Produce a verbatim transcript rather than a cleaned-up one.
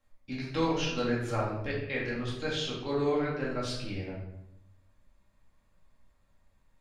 Il dorso delle zampe è dello stesso colore della schiena.